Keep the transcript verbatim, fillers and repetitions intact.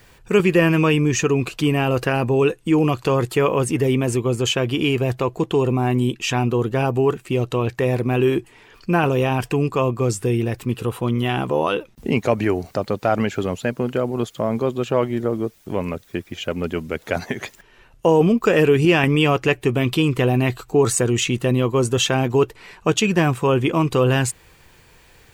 Röviden mai műsorunk kínálatából: jónak tartja az idei mezőgazdasági évet a Kotormányi Sándor Gábor, fiatal termelő. Nála jártunk a gazdaélet mikrofonjával. Inkább jó, tehát a terméshozam szempontjából aztán gazdaságilag ott vannak kisebb-nagyobb bekkenők. A munkaerő hiány miatt legtöbben kénytelenek korszerűsíteni a gazdaságot. A Csikdánfalvi Antal László